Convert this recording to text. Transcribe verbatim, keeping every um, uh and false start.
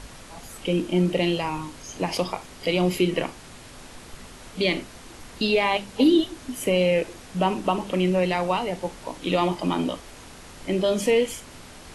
que entren las, las hojas. Sería un filtro. Bien. Y ahí se va, vamos poniendo el agua de a poco y lo vamos tomando. Entonces